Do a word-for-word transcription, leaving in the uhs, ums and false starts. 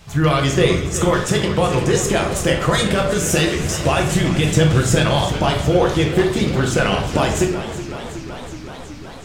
Through August eighth, score ticket bundle discounts that crank up the savings. Buy two, get ten percent off. Buy four, get fifteen percent off. Buy six...